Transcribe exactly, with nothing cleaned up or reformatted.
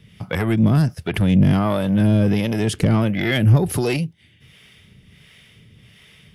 every month between now and uh, the end of this calendar year, and hopefully